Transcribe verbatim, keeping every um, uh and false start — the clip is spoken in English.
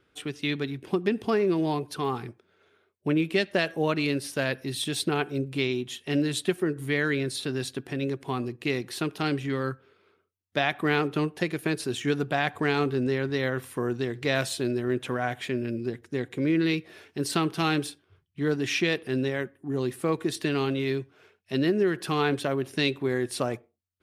with you, but you've been playing a long time. When you get that audience that is just not engaged, and there's different variants to this depending upon the gig. Sometimes your background, don't take offense to this, you're the background and they're there for their guests and their interaction and their, their community. And sometimes you're the shit and they're really focused in on you. And then there are times I would think where it's like